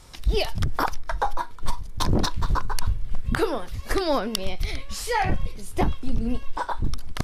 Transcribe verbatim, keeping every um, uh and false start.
Yeah. Come on, come on, man. Shut up and stop beating me up.